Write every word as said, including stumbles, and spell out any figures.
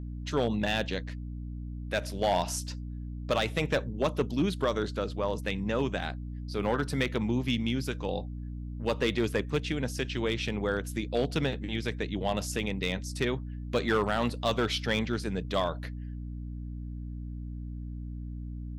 natural magic that's lost. But I think that what the Blues Brothers does well is they know that. So in order to make a movie musical, what they do is they put you in a situation where it's the ultimate music that you want to sing and dance to, but you're around other strangers in the dark.